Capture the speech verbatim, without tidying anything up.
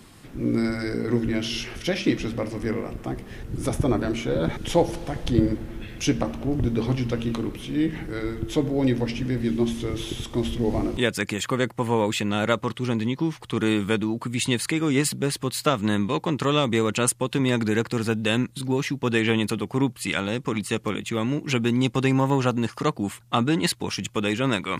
również wcześniej przez bardzo wiele lat, tak? Zastanawiam się, co w takim przypadku, gdy dochodzi do takiej korupcji, co było niewłaściwie w jednostce skonstruowane. Jacek Jaśkowiak powołał się na raport urzędników, który według Wiśniewskiego jest bezpodstawny, bo kontrola objęła czas po tym, jak dyrektor Z D M zgłosił podejrzenie co do korupcji, ale policja poleciła mu, żeby nie podejmował żadnych kroków, aby nie spłoszyć podejrzanego.